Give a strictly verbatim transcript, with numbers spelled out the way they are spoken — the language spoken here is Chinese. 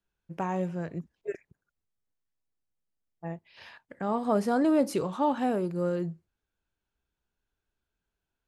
八月份。哎，然后好像六月九号还有一个